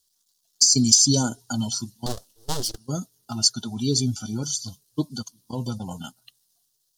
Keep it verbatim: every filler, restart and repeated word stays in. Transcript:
S'inicià en el futbol base jove a les categories inferiors del Club de Futbol Badalona.